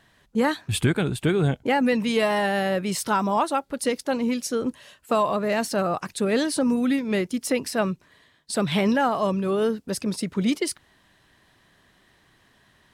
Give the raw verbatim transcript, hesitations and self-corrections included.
Ja. Stykket, stykket her. Ja, men vi, er, vi strammer også op på teksterne hele tiden, for at være så aktuelle som muligt med de ting, som, som handler om noget, hvad skal man sige, politisk.